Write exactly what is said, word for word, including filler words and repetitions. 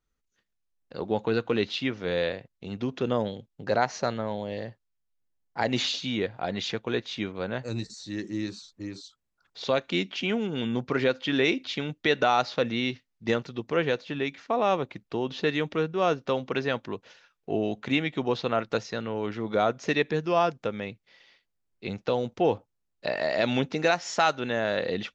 Alguma coisa coletiva, é indulto não, graça não, é anistia, anistia coletiva, né? Anistia, isso, isso. Só que tinha um, no projeto de lei, tinha um pedaço ali dentro do projeto de lei que falava que todos seriam perdoados. Então, por exemplo, o crime que o Bolsonaro está sendo julgado seria perdoado também. Então, pô, é, é muito engraçado, né? Eles